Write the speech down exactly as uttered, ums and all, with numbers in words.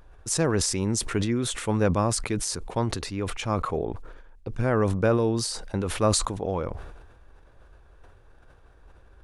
Saracens produced from their baskets a quantity of charcoal, a pair of bellows, and a flask of oil.